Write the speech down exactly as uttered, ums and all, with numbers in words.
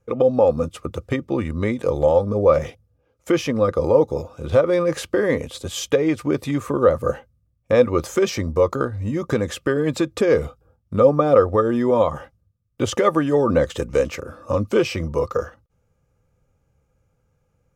unforgettable moments with the people you meet along the way. Fishing like a local is having an experience that stays with you forever. And with Fishing Booker, you can experience it too, no matter where you are. Discover your next adventure on Fishing Booker.